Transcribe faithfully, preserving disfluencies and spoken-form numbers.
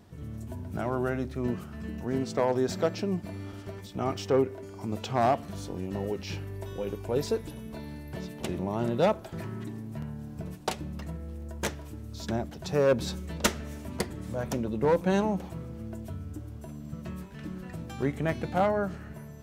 Now we're ready to reinstall the escutcheon. It's notched out on the top, so you know which way to place it. Simply line it up, snap the tabs back into the door panel, reconnect the power,